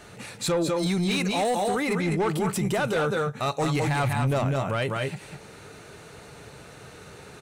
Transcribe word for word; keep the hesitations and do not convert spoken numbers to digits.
So, so you, need you need all, all three, three to be working, to be working together, together uh, or, you, or have you have none, none right? right?